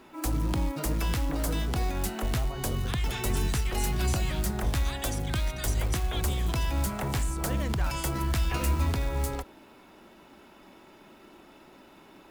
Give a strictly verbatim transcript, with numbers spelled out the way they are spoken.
Was soll denn das?